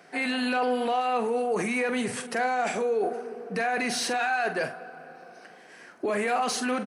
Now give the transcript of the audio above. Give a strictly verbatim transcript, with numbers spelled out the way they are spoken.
إلا الله هي مفتاح دار السعادة، وهي أصل